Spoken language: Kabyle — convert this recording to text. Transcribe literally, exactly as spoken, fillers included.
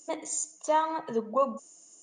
Ssetta deg wayyur.